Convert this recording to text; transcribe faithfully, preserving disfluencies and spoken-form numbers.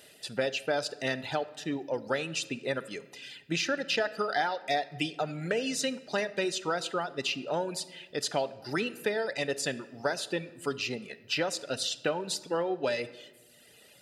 to VegFest and helped to arrange the interview. Be sure to check her out at the amazing plant-based restaurant that she owns. It's called Green Fare, and it's in Reston, Virginia, just a stone's throw away